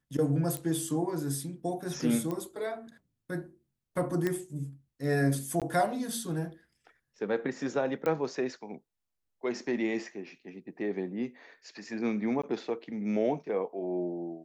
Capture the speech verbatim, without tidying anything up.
de algumas pessoas, assim, poucas sim. pessoas, para para poder é, focar nisso, né? Você vai precisar ali para vocês, com, com a experiência que a gente, que a gente teve ali, vocês precisam de uma pessoa que monte a- o,